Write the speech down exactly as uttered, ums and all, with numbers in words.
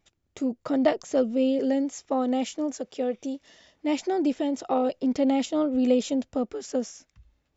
to conduct surveillance for national security, national defence or international relations purposes.